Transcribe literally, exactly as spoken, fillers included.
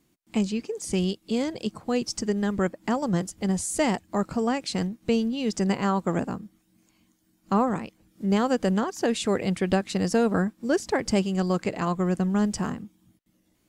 As you can see, n equates to the number of elements in a set or collection being used in the algorithm. Alright, now that the not-so-short introduction is over, let's start taking a look at algorithm runtime.